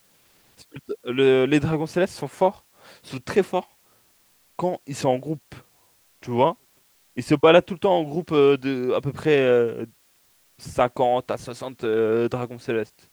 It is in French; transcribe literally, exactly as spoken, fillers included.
Le les dragons célestes sont forts, sont très forts quand ils sont en groupe, tu vois? Ils se baladent tout le temps en groupe, heu, de à peu près, heu, cinquante à soixante, heu, dragons célestes.